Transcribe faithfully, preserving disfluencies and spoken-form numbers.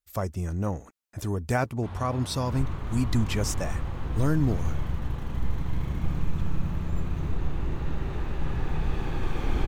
fight the unknown. And through adaptable problem solving, we do just that. Learn more.